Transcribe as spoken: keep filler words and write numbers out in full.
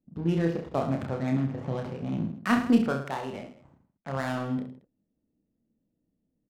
leadership development program I'm facilitating asked me for guidance around